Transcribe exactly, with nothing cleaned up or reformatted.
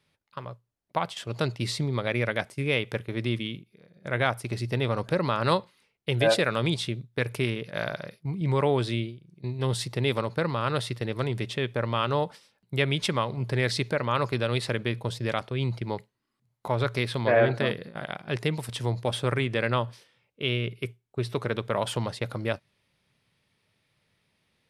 Ah, ma qua ci sono tantissimi magari ragazzi gay, perché vedevi ragazzi che si tenevano per mano e invece eh. erano amici, perché eh, i morosi non si tenevano per mano e si tenevano invece per mano gli amici, ma un tenersi per mano che da noi sarebbe considerato intimo, cosa che insomma certo. ovviamente al tempo faceva un po' sorridere, no? E, e questo credo però insomma sia cambiato.